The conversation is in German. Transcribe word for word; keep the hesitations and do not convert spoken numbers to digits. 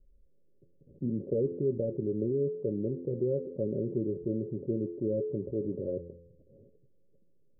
Die Quellfigur Bartholomäus von Münsterberg, ein Enkel des römischen Königs Georg von Podiebrad.